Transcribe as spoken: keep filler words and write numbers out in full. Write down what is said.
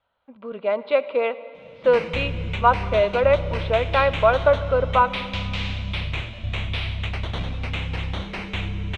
भुरग्यांचे खेळ, सर्ती वा खेळगडे कुशळटाय बळकट करपाक